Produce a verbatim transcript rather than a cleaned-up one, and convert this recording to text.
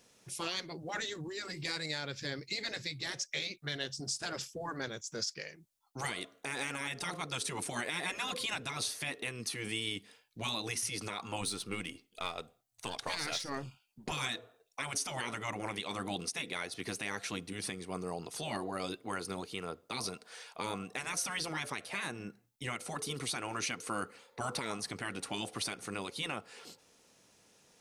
fine, but what are you really getting out of him, even if he gets eight minutes instead of four minutes this game? Right, and I talked about those two before, and, and Ntilikina does fit into the, well, at least he's not Moses Moody uh, thought process. Yeah, sure. But I would still rather go to one of the other Golden State guys because they actually do things when they're on the floor, whereas, whereas Ntilikina doesn't. Um, and that's the reason why, if I can, you know, at fourteen percent ownership for Bertans compared to twelve percent for Ntilikina,